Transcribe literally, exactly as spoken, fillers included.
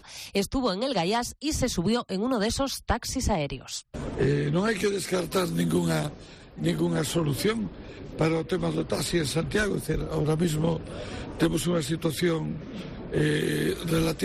estuvo en el Gaiás y se subió en uno de esos taxis aéreos. Eh, non hai que descartar ninguna, ninguna solución para o tema do taxi en Santiago. É dicir, ahora mismo temos unha situación eh, relativa